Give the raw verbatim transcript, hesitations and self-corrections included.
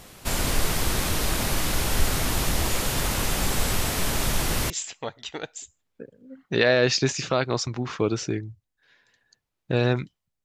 Liest du mal, gib es. Ja, ja, ich lese die Fragen aus dem Buch vor, deswegen. Ähm,